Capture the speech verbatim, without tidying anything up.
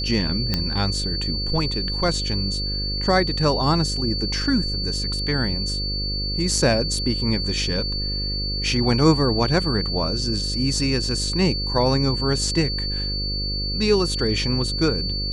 Jim, in answer to pointed questions, tried to tell honestly the truth of this experience. He said, speaking of the ship, "She went over whatever it was as easy as a snake crawling over a stick." The illustration was good.